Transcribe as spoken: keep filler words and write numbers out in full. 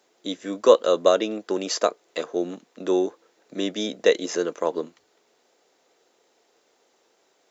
If you got a budding Tony Stark at home though, maybe that isn't a problem.